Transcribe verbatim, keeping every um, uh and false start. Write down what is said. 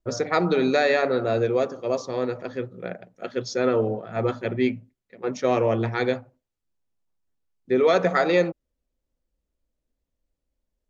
بس الحمد لله يعني أنا دلوقتي خلاص، هو أنا في آخر في آخر سنة وهبقى خريج كمان شهر ولا حاجة. دلوقتي حاليا